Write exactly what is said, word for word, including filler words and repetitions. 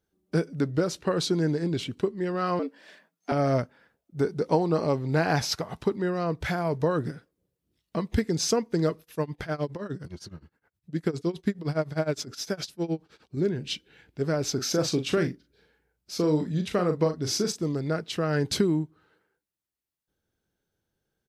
the best person in the industry. Put me around uh, the, the owner of NASCAR. Put me around Pal Burger. I'm picking something up from Pal Burger. Yes, sir. Because those people have had successful lineage. They've had successful, successful traits. Trait. So you're trying to buck the system and not trying to